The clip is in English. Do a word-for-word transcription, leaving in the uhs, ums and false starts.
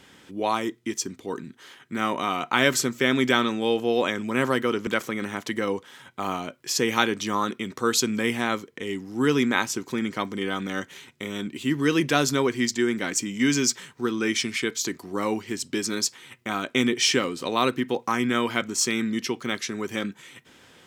why it's important. Now, uh, I have some family down in Louisville, and whenever I go to, I'm definitely going to have to go uh, say hi to John in person. They have a really massive cleaning company down there, and he really does know what he's doing, guys. He uses relationships to grow his business, uh, and it shows. A lot of people I know have the same mutual connection with him.